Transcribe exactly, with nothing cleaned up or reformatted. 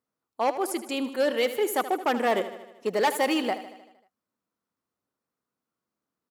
Opposite டீமுக்கு referee support பண்றாரு. இதெல்லாம் சரியில்லை.